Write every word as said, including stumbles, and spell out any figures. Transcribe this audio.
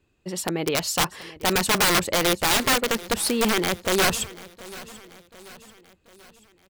mediassa. Tämä sovellus edita on tarkoitettu siihen, että jos